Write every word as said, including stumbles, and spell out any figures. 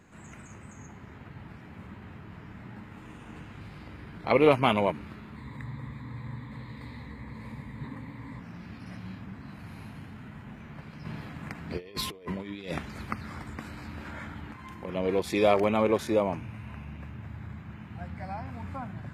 Abre las manos, vamos. Eso es, muy bien. Buena velocidad, buena velocidad, vamos.